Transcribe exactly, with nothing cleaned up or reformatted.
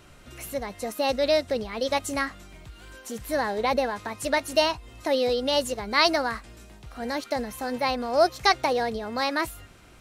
クスが女性グループにありがちな、実は裏ではバチバチでというイメージがないのは、この人の存在も大きかったように思えます。